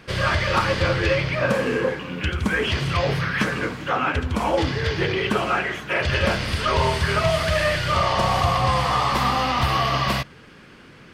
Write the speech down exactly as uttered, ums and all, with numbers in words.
Der kleine Winkel, welches aufgeschüttet an einem Baum, den ich noch eine Stätte der Zukunft.